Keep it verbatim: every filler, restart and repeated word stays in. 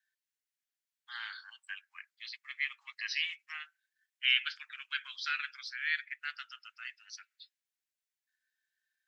Ajá, tal cual. Yo sí prefiero como en casita, eh, pues porque uno puede pausar, retroceder, que ta, ta, ta, ta, ta, y toda esa cosa.